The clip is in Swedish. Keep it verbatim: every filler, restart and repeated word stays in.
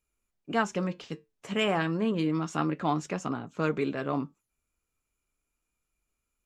ganska mycket träning i en massa amerikanska sådana förebilder om